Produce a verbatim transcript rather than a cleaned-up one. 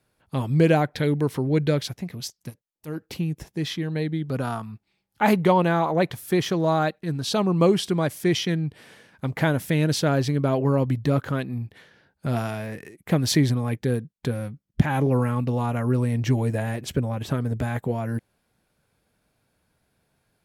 uh, mid-October for wood ducks. I think it was the thirteenth this year maybe, but um, I had gone out. I like to fish a lot in the summer. Most of my fishing, I'm kind of fantasizing about where I'll be duck hunting uh, come the season. I like to, to paddle around a lot. I really enjoy that. Spend a lot of time in the backwater.